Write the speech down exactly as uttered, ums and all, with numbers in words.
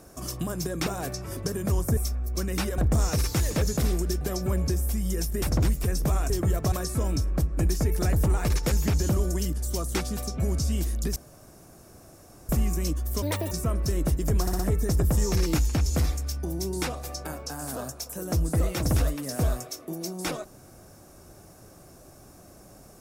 Man them bad, better know sis when they hear my pass. Everything with it done when they see us this weekend's pass. Here we are by my song, then they shake like flag. Envy the Louis, so I switch it to Gucci. This season from to something, even my haters they feel me. Ooh, ah ah, tell them what they fire. Ooh.